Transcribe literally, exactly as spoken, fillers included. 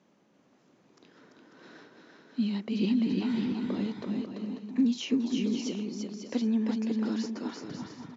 Я беременна, поэтому ничего нельзя принимать лекарства.